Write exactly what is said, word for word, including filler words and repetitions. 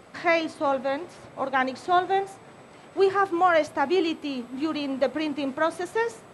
Hay solvents, organic solvents. We have more stability during the printing processes.